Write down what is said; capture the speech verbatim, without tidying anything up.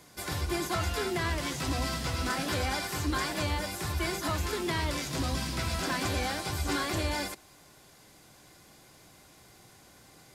Das hast du neidisch gemacht. Mein Herz, mein Herz, das hast du neidisch gemacht. Mein Herz, mein Herz.